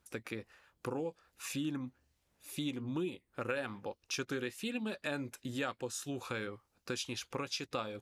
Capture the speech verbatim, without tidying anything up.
таки про фільм, фільми Рембо. Чотири фільми, and я послухаю, точніше прочитаю